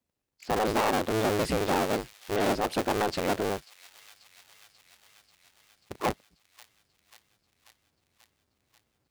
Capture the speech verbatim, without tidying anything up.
समझदार है तुम, जल्दी सीख जाओगे। मेरे हिसाब से करना चाहिए तुम्हें।